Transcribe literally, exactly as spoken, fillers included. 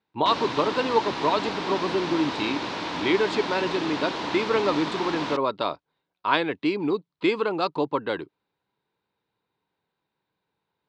మాకు దొరకని ఒక ప్రాజెక్ట్ ప్రపోజల్ గురించి లీడర్షిప్ మేనేజర్ మీద తీవ్రంగా విరుచుకుపడిన తర్వాత ఆయన టీంను తీవ్రంగా కోప్పడ్డాడు.